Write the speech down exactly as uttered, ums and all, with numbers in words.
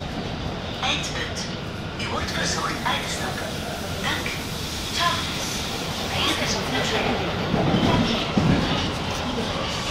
Eindpunt. U wordt verzocht uit te stappen. Dank. Ciao. Dit is op